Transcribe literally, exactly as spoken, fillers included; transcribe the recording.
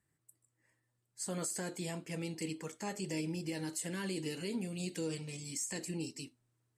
Sono stati ampiamente riportati dai media nazionali del Regno Unito e negli Stati Uniti.